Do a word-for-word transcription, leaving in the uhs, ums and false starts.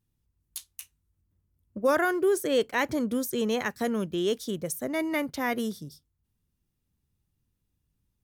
Goron Dutse ƙaton dutse ne a Kano da yake da sanannen tarihi.